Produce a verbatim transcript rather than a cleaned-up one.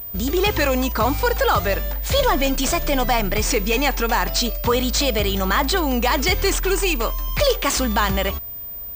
Per ogni comfort lover. Fino al ventisette novembre, se vieni a trovarci, puoi ricevere in omaggio un gadget esclusivo. Clicca sul banner